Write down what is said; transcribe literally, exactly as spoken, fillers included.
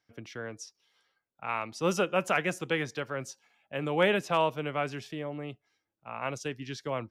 insurance. Um, so that's, that's, I guess, the biggest difference. And the way to tell if an advisor is fee only, uh, honestly, if you just go on